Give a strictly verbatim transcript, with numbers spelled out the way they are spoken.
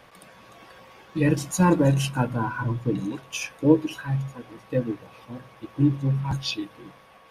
Ярилцсаар барилах гадаа харанхуй ямар ч буудал хайрцаг үлдээгүй болохоор бидэнд буухаар шийдэв.